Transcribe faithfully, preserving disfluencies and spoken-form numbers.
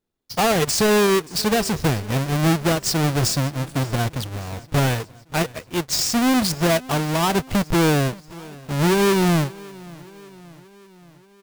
All right, so so that's the thing, and, and we've got some of this in, in feedback as well. But I, it seems that a lot of people really